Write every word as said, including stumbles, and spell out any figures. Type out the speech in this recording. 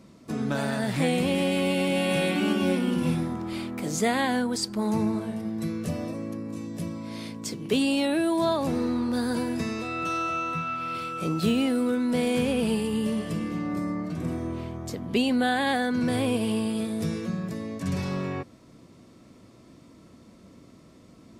My hand, 'cause I was born to be your woman, and you were made to be my man.